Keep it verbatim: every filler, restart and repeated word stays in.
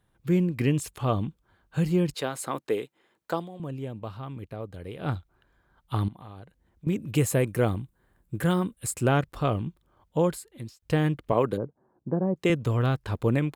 Wingreens farm ᱦᱟᱹᱲᱭᱟᱹᱨ ᱪᱟ ᱥᱟᱣᱛᱮ ᱠᱟᱢᱳᱢᱟᱭᱤᱞ ᱵᱟᱦᱟ ᱢᱮᱴᱟᱣ ᱫᱟᱲᱮᱭᱟᱜᱼᱟ ᱟᱢ ᱟᱨ ᱢᱤᱛᱜᱮᱥᱟᱭ ᱜᱨᱟᱢ, ᱜᱨᱟᱢ ᱥᱞᱟᱨᱨᱯ ᱯᱷᱟᱨᱢ ᱣᱴᱚᱥ ᱤᱱᱥᱴᱮᱱᱰ ᱯᱟᱣᱰᱟᱨ ᱫᱟᱨᱟᱭᱛᱮ ᱫᱚᱲᱦᱟ ᱛᱷᱟᱯᱚᱱᱮᱢ